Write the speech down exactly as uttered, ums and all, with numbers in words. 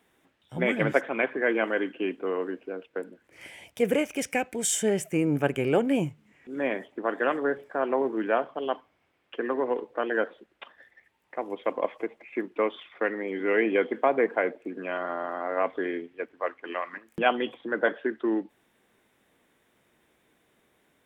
Ναι, και μετά ξαναέφυγα για Αμερική το δύο χιλιάδες πέντε. Και βρέθηκες κάπως στην Βαρκελόνη? Ναι, στη Βαρκελόνη βρέθηκα λόγω δουλειάς, αλλά και λόγω, θα έλεγα, κάπως από αυτές τις συμπτώσεις που φέρνει η ζωή, γιατί πάντα είχα έτσι μια αγάπη για τη Βαρκελόνη. Μια μίξη μεταξύ του